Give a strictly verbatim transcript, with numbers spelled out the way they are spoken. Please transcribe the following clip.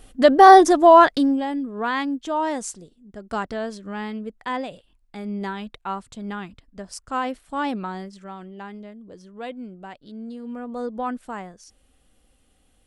The bells of all England rang joyously, the gutters ran with allay, and night after night the sky five miles round London was reddened by innumerable bonfires.